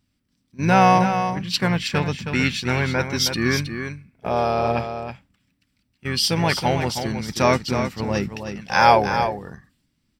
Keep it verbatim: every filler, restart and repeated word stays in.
No, no we just kind of chilled at the beach, and then we met this dude. Uh, he was some like homeless dude. We talked to him for like an hour.